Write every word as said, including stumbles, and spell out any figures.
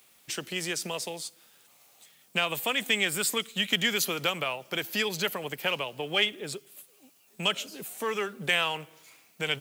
trapezius muscles. Now, the funny thing is, this look, you could do this with a dumbbell, but it feels different with a kettlebell. The weight is much further down than a